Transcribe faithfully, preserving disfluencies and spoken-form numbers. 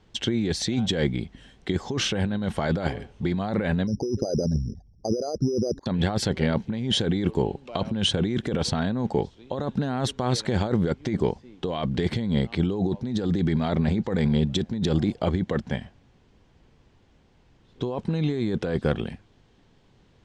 स्त्री ये सीख जाएगी कि खुश रहने में फ़ायदा है, बीमार रहने में कोई फ़ायदा नहीं है। अगर आप ये बात समझा सकें अपने ही शरीर को, अपने शरीर के रसायनों को और अपने आसपास के हर व्यक्ति को, तो आप देखेंगे कि लोग उतनी जल्दी बीमार नहीं पड़ेंगे जितनी जल्दी अभी पड़ते हैं। तो अपने लिए ये तय कर लें